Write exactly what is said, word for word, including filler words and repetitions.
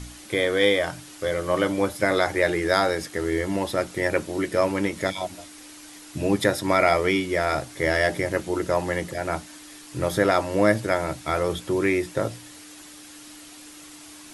que vea, pero no le muestran las realidades que vivimos aquí en República Dominicana, muchas maravillas que hay aquí en República Dominicana, no se las muestran a los turistas